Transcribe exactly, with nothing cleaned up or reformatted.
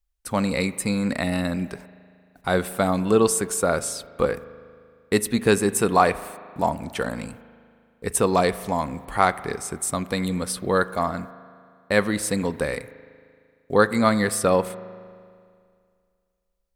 twenty eighteen, and I've found little success, but it's because it's a lifelong journey. It's a lifelong practice. It's something you must work on every single day. Working on yourself